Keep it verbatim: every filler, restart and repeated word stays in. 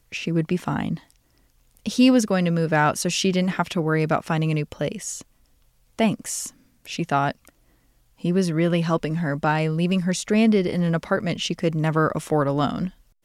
she would be fine. He was going to move out, so she didn't have to worry about finding a new place. Thanks, she thought. He was really helping her by leaving her stranded in an apartment she could never afford alone.